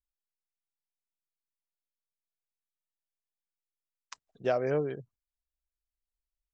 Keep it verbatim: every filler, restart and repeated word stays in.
Ya veo que